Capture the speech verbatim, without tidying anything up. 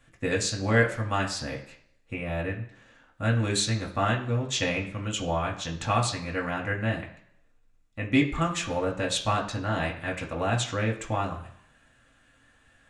this and wear it for my sake," he added, unloosing a fine gold chain from his watch and tossing it around her neck. "And be punctual at that spot tonight after the last ray of twilight."